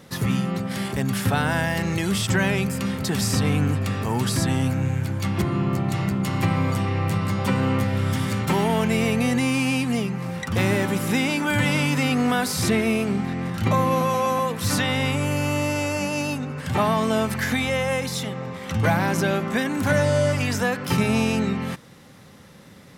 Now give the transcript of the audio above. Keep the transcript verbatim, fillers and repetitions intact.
feet and find new strength to sing, oh sing. Morning and evening, everything breathing must sing, oh sing. All of creation, rise up and praise the King.